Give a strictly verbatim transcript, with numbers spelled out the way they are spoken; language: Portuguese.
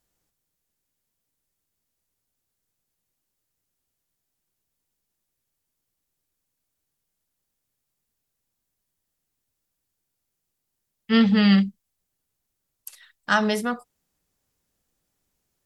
Uhum. A mesma